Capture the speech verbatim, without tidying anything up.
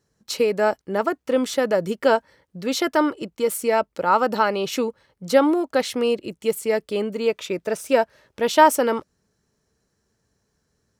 छेद नवत्रिंशदधिक द्विशतं इत्यस्य प्रावधानेषु जम्मू कश्मीर् इत्यस्य केन्द्रीयक्षेत्रस्य प्रशासनम्